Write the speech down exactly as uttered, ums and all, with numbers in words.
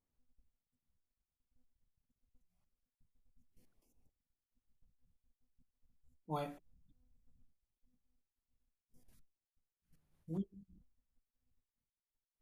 Ouais. Oui.